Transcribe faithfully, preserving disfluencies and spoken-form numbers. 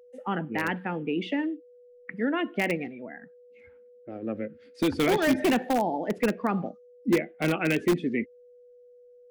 on a yeah. bad foundation, you're not getting anywhere. I love it. So, so or actually, it's going to fall. It's going to crumble. Yeah, and, and it's interesting.